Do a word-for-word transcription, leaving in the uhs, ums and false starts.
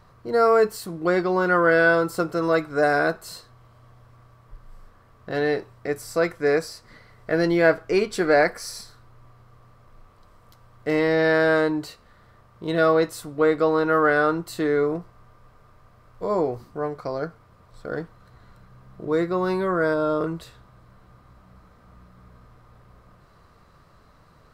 you know, it's wiggling around, something like that. And it it's like this. And then you have h of x. And, you know, it's wiggling around too. Oh, wrong color. Sorry. Wiggling around.